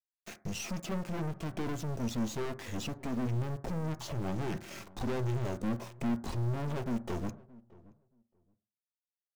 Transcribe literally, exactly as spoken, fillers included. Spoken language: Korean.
수천 킬로미터 떨어진 곳에서 계속되고 있는 폭력 상황을 불안해하고 또 분노하고 있다고